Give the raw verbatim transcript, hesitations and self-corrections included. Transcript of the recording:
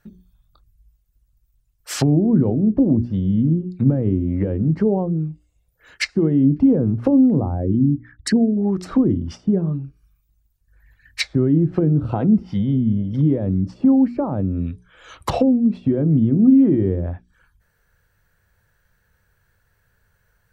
芙蓉不及美人妆，水殿风来珠翠香。谁分寒啼掩秋扇，空悬明月